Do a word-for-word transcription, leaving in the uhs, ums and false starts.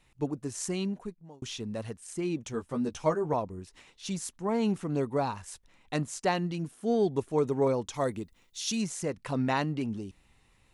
But with the same quick motion that had saved her from the Tartar robbers, she sprang from their grasp, and standing full before the royal target, she said commandingly,